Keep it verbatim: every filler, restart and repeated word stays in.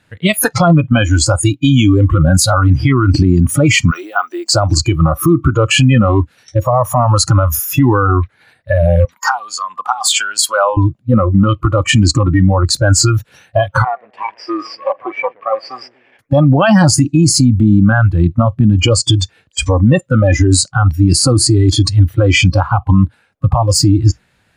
If the climate measures that the E U implements are inherently inflationary, and the examples given are food production, you know, if our farmers can have fewer uh, cows on the pastures, well, you know, milk production is going to be more expensive. Uh, carbon taxes uh, push up prices. Then why has the E C B mandate not been adjusted to permit the measures and the associated inflation to happen? The policy is